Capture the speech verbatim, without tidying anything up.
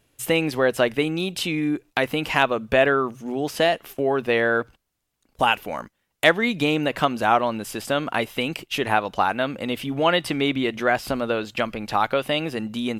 things where it's like they need to, I think, have a better rule set for their platform. Every game that comes out on the system, I think, should have a platinum. And if you wanted to maybe address some of those jumping taco things and de